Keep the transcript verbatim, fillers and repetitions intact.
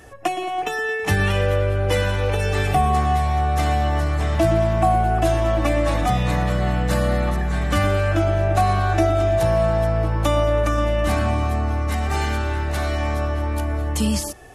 These